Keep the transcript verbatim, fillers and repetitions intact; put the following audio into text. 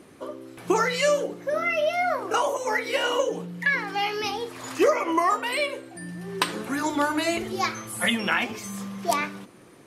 Who are you? Who are you? No, who are you? I'm a mermaid. You're a mermaid? A real mermaid? Yes. Are you nice? Yeah.